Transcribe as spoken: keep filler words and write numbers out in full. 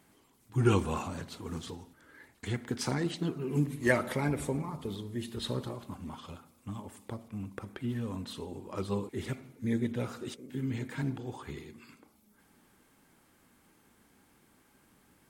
Buddha-Wahrheit oder so. Ich habe gezeichnet und ja, kleine Formate, so wie ich das heute auch noch mache, ne, auf Pappen und Papier und so. Also ich habe mir gedacht, ich will mir hier keinen Bruch heben.